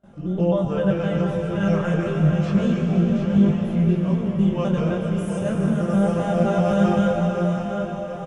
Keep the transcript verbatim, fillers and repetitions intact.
الله لا يخفى عليه شيء في الأرض ولا في السماء